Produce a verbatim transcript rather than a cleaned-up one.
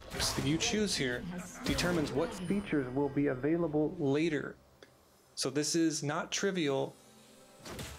that you choose here determines what features will be available later. So this is not trivial.